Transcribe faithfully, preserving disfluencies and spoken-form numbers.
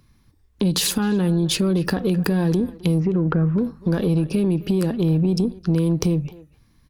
Ekifaananyi kyoleka eggaali enzirugavu nga eriko emipiira ebiri n'entebe.